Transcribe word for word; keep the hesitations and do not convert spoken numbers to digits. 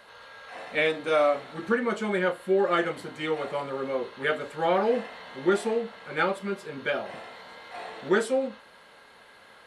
And uh, we pretty much only have four items to deal with on the remote. We have the throttle, the whistle, announcements, and bell. Whistle,